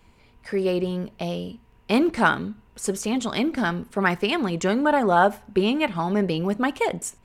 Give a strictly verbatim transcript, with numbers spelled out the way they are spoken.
creating a income, substantial income for my family, doing what I love, being at home and being with my kids.